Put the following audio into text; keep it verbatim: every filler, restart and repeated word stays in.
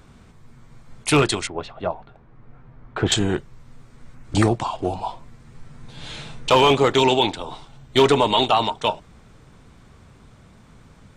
这就是我想要的。可是，你有把握吗？张关克丢了瓮城，又这么盲打莽撞，